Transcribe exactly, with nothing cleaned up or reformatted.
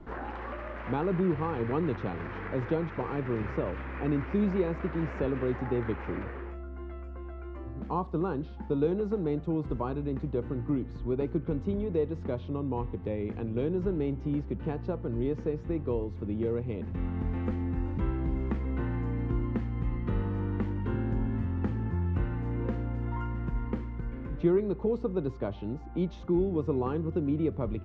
Malibu High won the challenge, as judged by Ivor himself, and enthusiastically celebrated their victory. After lunch, the learners and mentors divided into different groups where they could continue their discussion on market day, and learners and mentees could catch up and reassess their goals for the year ahead. During the course of the discussions, each school was aligned with a media publication